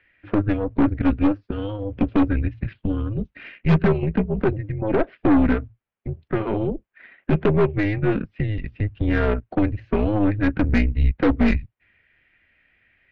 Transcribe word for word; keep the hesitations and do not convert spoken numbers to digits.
fazer uma pós-graduação, estou fazendo esses planos, e eu tenho muita vontade de morar fora. Então, eu estava vendo se, se tinha condições, né, também de talvez